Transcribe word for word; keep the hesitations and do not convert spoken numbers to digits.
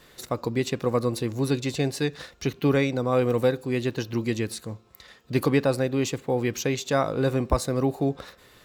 kobiecie prowadzącej wózek dziecięcy, przy której na małym rowerku jedzie też drugie dziecko. Gdy kobieta znajduje się w połowie przejścia, lewym pasem ruchu